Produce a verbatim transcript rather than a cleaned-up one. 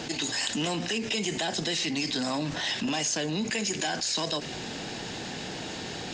Não tem candidato definido, não, mas sai um candidato só da